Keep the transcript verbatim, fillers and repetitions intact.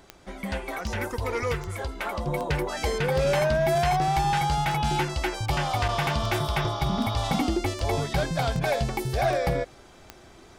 Ah, c'est le copain de l'autre. Oh,